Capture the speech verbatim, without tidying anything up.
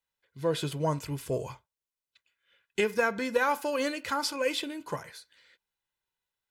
verses one through four. If there be therefore any consolation in Christ,